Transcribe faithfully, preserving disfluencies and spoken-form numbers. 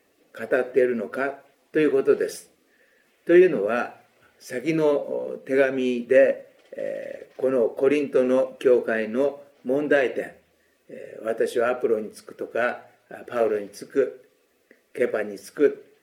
語っているのかということです。というのは、先の手紙で、えー、このコリントの教会の問題点、えー、私はアポロにつくとか、パウロにつく、ケパにつく、